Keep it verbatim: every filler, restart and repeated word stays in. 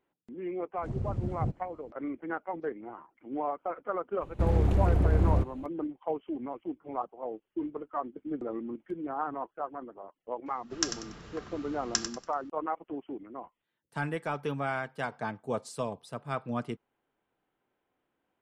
มีงัวตายอยู่บ้านลุงหลับเข้าดอกอันพญาต้องเบ่งอ่ะงัวแต่ละเทือกเขาจะปล่อยไปหน่อยมันมันเข้าสู่เนาะสู่ทางหลักเขาคุณบริการเป็นหนึ่งแล้วมันขึ้นยานอกจากนั้นแล้วก็ออกมาบ่ฮู้มันเฮ็ดคนเป็นอย่างแล้วมันมาตายตอนหน้าประตูศูนย์เนาะท่านได้กล่าวเตือนว่าจากการกวดสอบสภาพงัวที่